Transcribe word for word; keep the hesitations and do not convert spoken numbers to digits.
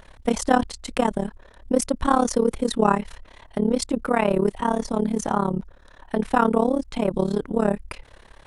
They started together, Mister Palliser with his wife, and Mister Grey with Alice on his arm, and found all the tables at work.